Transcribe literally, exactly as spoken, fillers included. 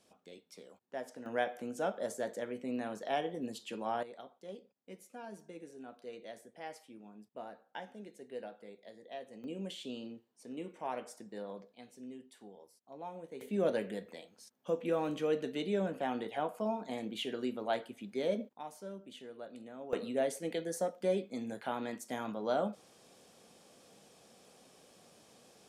update too. That's going to wrap things up, as that's everything that was added in this July update. It's not as big as an update as the past few ones, but I think it's a good update as it adds a new machine, some new products to build, and some new tools, along with a few other good things. Hope you all enjoyed the video and found it helpful, and be sure to leave a like if you did. Also, be sure to let me know what you guys think of this update in the comments down below.